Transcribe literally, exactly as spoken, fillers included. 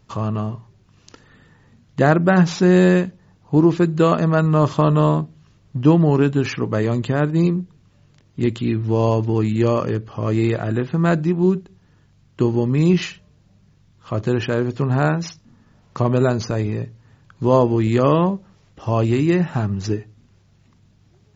خوانا. در بحث حروف دائما ناخوانا دو موردش رو بیان کردیم. یکی واو و یا پایه الف مدی بود، دومیش خاطر شریفتون هست کاملا صحیحه، واو و یا پایه همزه.